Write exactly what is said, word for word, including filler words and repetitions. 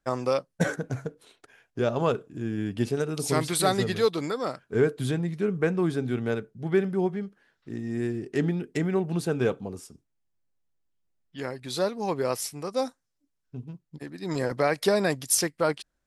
anda. Ya ama e, geçenlerde de Sen konuştuk ya düzenli seninle. gidiyordun değil mi? Evet, düzenli gidiyorum. Ben de o yüzden diyorum yani bu benim bir hobim. E, emin emin ol bunu sen de yapmalısın. Ya güzel bir hobi aslında da. Hı hı. Ne bileyim ya, belki aynen gitsek belki